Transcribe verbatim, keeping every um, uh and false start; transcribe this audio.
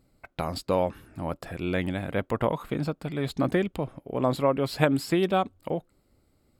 hjärtans dag. Och ett längre reportage finns att lyssna till på Ålandsradios hemsida och